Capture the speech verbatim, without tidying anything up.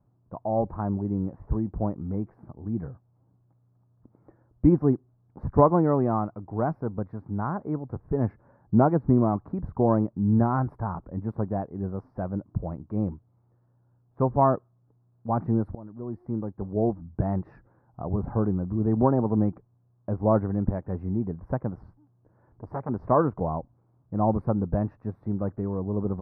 the all-time leading three-point makes leader. Beasley, struggling early on, aggressive, but just not able to finish. Nuggets, meanwhile, keep scoring nonstop, and just like that, it is a seven-point game. So far, watching this one, it really seemed like the Wolves bench uh, was hurting them. They weren't able to make as large of an impact as you needed. The second, the second the starters go out, and all of a sudden the bench just seemed like they were a little bit of